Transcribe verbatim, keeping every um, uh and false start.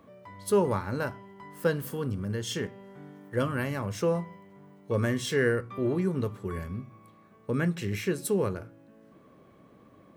做完了吩咐你们的事，仍然要说，我们是无用的仆人，我们只是做了